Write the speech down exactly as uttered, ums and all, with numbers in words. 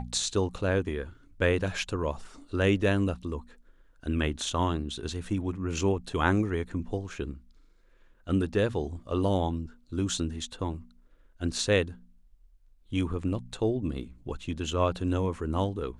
Still Claudia bade Ashtaroth lay down that look, and made signs as if he would resort to angrier compulsion. And the devil, alarmed, loosened his tongue, and said, "You have not told me what you desire to know of Rinaldo."